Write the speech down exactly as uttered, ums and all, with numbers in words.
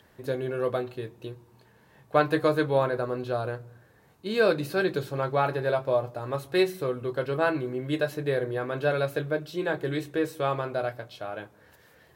iniziano i loro banchetti. Quante cose buone da mangiare. Io di solito sono a guardia della porta, ma spesso il duca Giovanni mi invita a sedermi a mangiare la selvaggina che lui spesso ama andare a cacciare.